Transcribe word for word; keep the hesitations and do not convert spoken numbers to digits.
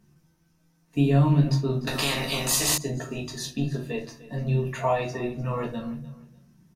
The omens will begin insistently to speak of it, and you'll try to ignore them.